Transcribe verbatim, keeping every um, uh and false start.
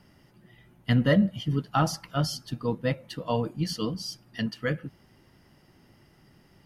And then he would ask us to go back to our easels and replicate.